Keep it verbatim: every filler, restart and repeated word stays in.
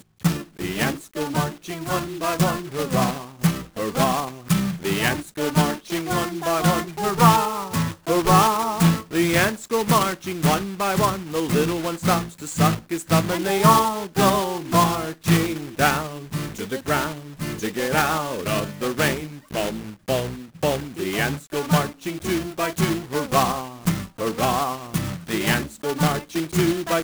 The ants go marching one by one, hurrah, hurrah. The ants go marching one by one, hurrah, hurrah. The ants go marching one by one. The little one stops to suck his thumb, and they all go marching down to the ground to get out of the rain. Bum, bum, bum. The ants go marching two by two, hurrah, hurrah. The ants go marching two by